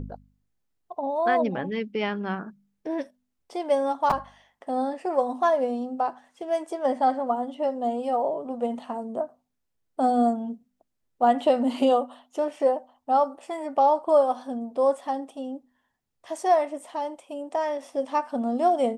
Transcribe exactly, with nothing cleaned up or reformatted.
的。那你们哦，那边呢？嗯，这边的话，可能是文化原因吧，这边基本上是完全没有路边摊的。嗯，完全没有，就是，然后甚至包括有很多餐厅，它虽然是餐厅，但是它可能六点